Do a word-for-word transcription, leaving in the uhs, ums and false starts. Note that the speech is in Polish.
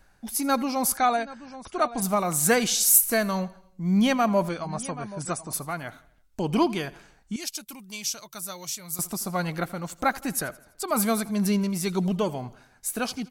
U C na dużą skalę, która pozwala zejść z ceną, nie ma mowy o masowych zastosowaniach. Po drugie, jeszcze trudniejsze okazało się zastosowanie grafenu w praktyce, co ma związek między innymi z jego budową. Strasznie